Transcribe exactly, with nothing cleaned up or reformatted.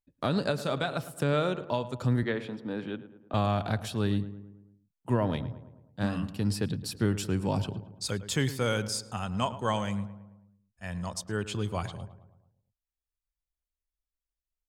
only uh, so about a third of the congregations measured are actually growing and considered spiritually vital. So two thirds are not growing and not spiritually vital.